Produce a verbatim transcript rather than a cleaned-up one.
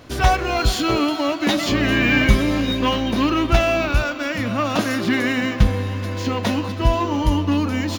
Sarhoşuma biçim doldur be meyhaneci, çabuk doldur iç.